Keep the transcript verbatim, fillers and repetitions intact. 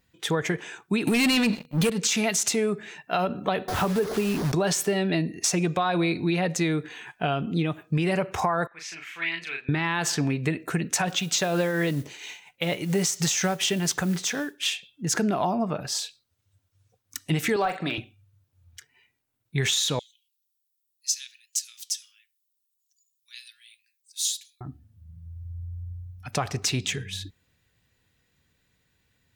to our church. We we didn't even get a chance to uh, like publicly bless them and say goodbye. We we had to um, you know meet at a park with some friends with masks, and we didn't couldn't touch each other. And, and this disruption has come to church. It's come to all of us. And if you're like me, your soul is having a tough time weathering the storm. I talk to teachers.